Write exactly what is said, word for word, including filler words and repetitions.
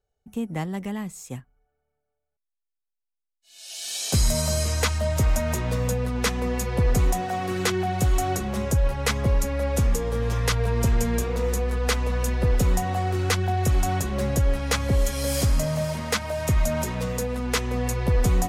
che dalla galassia.